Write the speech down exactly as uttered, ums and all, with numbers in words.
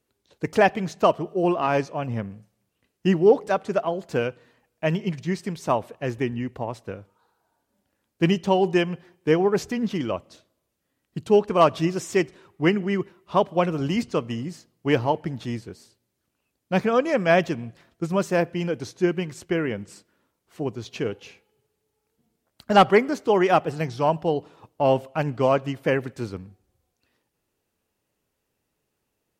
The clapping stopped with all eyes on him. He walked up to the altar and he introduced himself as their new pastor. Then he told them they were a stingy lot. He talked about how Jesus said, when we help one of the least of these, we're helping Jesus. And I can only imagine this must have been a disturbing experience for this church. And I bring the story up as an example of ungodly favoritism.